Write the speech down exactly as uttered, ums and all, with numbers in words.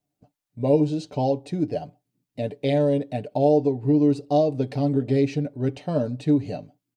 Moses called to them, and Aaron and all the rulers of the congregation returned to him.